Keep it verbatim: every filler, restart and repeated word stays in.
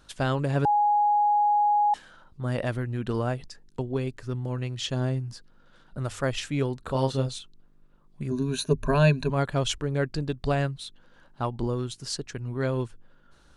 found to have a my ever new delight. Awake the morning shines, and the fresh field calls us. We lose the prime to mark how spring our tinted plants, how blows the citron grove.